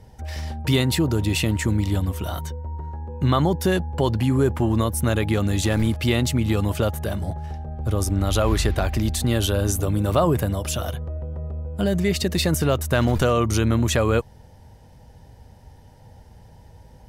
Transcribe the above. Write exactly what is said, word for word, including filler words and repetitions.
pięć do dziesięciu milionów lat. Mamuty podbiły północne regiony Ziemi pięć milionów lat temu. Rozmnażały się tak licznie, że zdominowały ten obszar. Ale dwieście tysięcy lat temu te olbrzymy musiały